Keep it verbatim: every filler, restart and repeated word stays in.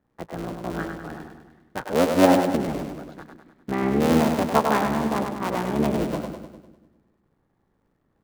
و به ما کمک کنن و عضوی از تیممون باشن. معنی این اتفاق برای من در کلمه نمیگم.